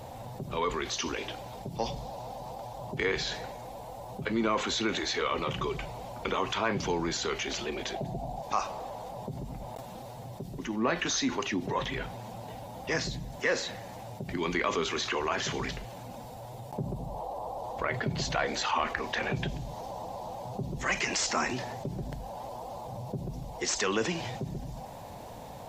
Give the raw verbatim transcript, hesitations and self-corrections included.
However, it's too late. Oh? Yes. I mean, our facilities here are not good, and our time for research is limited. Ah. Would you like to see what you brought here? Yes, yes. You and the others risked your lives for it. Frankenstein's heart, Lieutenant. Frankenstein? Is still living?